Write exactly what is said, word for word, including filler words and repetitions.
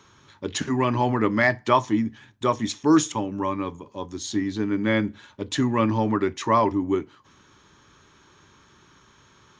a two-run homer to Matt Duffy, Duffy's first home run of, of the season, and then a two-run homer to Trout, who would